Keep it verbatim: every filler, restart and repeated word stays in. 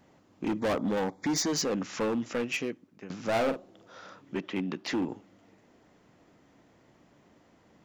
We bought more pieces and firm friendship developed between the two.